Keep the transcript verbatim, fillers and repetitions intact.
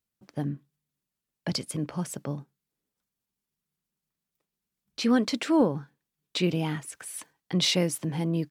them, but it's impossible. Do you want to draw? Julie asks, and shows them her new